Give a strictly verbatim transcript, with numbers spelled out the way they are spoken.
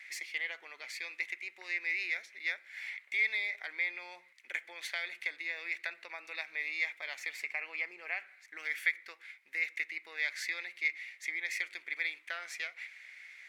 se genera con ocasión de este tipo de medidas, ¿ya? Tiene al menos responsables que al día de hoy están tomando las medidas para hacerse cargo y aminorar los efectos de este tipo de acciones que, si bien es cierto en primera instancia,